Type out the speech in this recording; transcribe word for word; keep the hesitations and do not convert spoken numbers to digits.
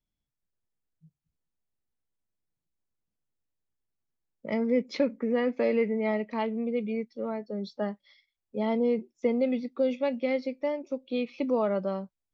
Evet, çok güzel söyledin, yani kalbin bir de bir ritmi var sonuçta. Yani seninle müzik konuşmak gerçekten çok keyifli bu arada.